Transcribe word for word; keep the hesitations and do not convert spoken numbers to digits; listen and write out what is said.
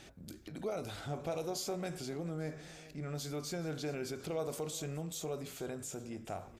Guarda, paradossalmente secondo me in una situazione del genere si è trovata forse non solo la differenza di età,